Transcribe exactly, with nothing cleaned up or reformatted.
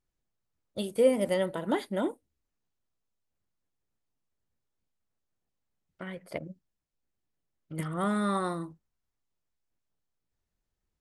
Y tienen que tener un par más, ¿no? Ay, tremendo. No.